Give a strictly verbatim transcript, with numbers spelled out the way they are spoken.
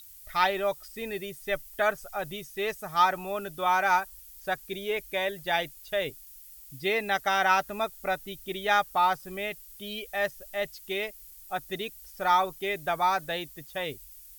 Thyroxine receptors अधिशेष hormone द्वारा सक्रिय कयल जाइत छै, जे नकारात्मक प्रतिक्रिया पाशमे टीएसएच के अतिरिक्त स्रावके दबा दैत छै।